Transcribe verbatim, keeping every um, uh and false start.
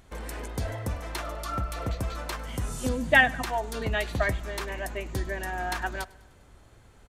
You know, we've got a couple of really nice freshmen that I think are going to have enough